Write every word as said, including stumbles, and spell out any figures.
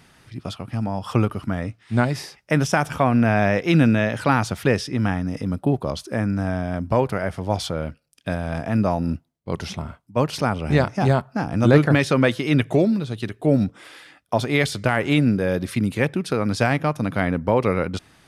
Die was er ook helemaal gelukkig mee. Nice. En er staat er gewoon uh, in een uh, glazen fles in mijn, uh, in mijn koelkast. En uh, boter even wassen. Uh, en dan... Botersla. Botersla erheen. Ja, ja. ja. Nou, en dan doe ik meestal een beetje in de kom. Dus dat je de kom als eerste daarin de, de vinaigrette doet. Zo aan de zijkant. En dan kan je de boter... De